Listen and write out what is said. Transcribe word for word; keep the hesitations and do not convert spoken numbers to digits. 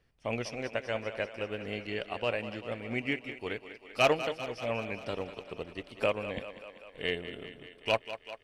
সঙ্গে সঙ্গে তাকে আমরা ক্যাথ ল্যাবে নিয়ে গিয়ে আবার অ্যানজিওগ্রাম ইমিডিয়েটলি করে কারণটা সঙ্গে সঙ্গে আমরা নির্ধারণ করতে পারি যে কি কারণে ক্লট